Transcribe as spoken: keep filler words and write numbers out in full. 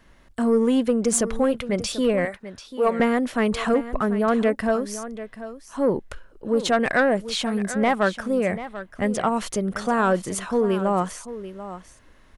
Oh, leaving disappointment here, will man find hope on yonder coast? Hope, which on earth shines never clear, and often clouds is wholly lost.